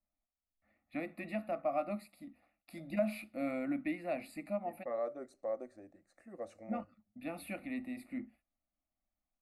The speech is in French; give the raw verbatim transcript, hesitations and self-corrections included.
J'ai envie de te dire, t'as Paradoxe qui, qui gâche euh, le paysage. C'est comme en Et fait. Paradoxe, Paradoxe a été exclu, Non, rassure-moi. bien sûr qu'il a été exclu.